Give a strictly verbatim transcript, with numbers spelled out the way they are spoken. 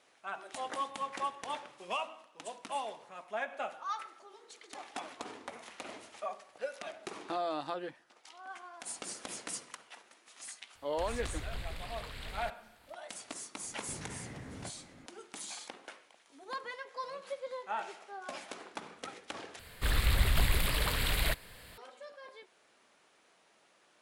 Ha, hop hop hop hop hop hop hop hop. Atlayıp da. Abi kolum çıkacak. Ha hadi. Oo diyorsun. Ha. Baba benim kolum çıkacak. Ha.